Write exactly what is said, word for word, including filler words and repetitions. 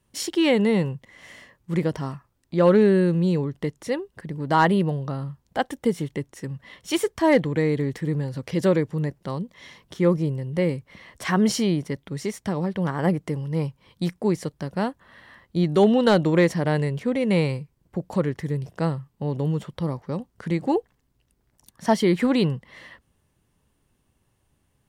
시기에는 우리가 다 여름이 올 때쯤, 그리고 날이 뭔가 따뜻해질 때쯤 시스타의 노래를 들으면서 계절을 보냈던 기억이 있는데, 잠시 이제 또 시스타가 활동을 안 하기 때문에 잊고 있었다가 이 너무나 노래 잘하는 효린의 보컬을 들으니까 어, 너무 좋더라고요. 그리고 사실 효린